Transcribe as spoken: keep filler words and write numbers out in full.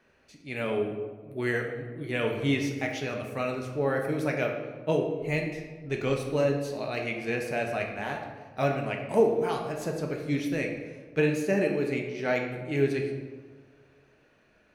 you know, where you know he's actually on the front of this war. If it was like a oh hint the Ghostbloods like exist as like that, I would have been like, oh wow, that sets up a huge thing. But instead, it was a gig. It was a